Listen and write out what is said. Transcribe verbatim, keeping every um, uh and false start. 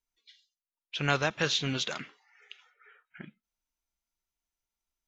So now that piston is done.